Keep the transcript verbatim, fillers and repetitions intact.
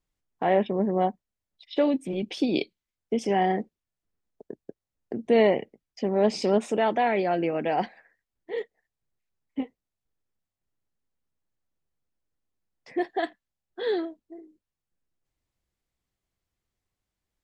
还有什么什么收集癖，就喜欢对什么什么塑料袋儿也要留着。